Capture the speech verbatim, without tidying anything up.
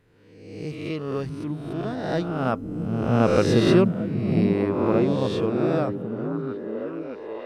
hay una, una percepción, eh, por ahí uno se olvida